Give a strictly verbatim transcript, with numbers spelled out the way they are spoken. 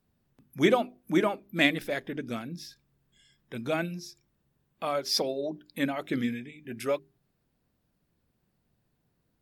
We don't we don't manufacture the guns. The guns are sold in our community. The drug